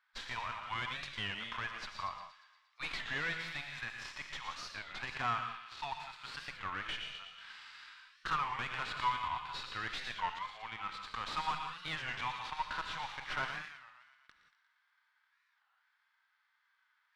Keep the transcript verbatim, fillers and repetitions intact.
feel unworthy to be in the presence of God. We experience things that stick to us and take our thoughts in specific directions and kind of make us go in the opposite direction that God's calling us to go. Someone, here's an example, someone cuts you off in traffic.